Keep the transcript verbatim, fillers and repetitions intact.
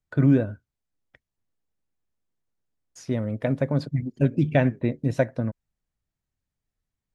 cruda. Sí, me encanta cómo se me gusta el picante. Exacto, no.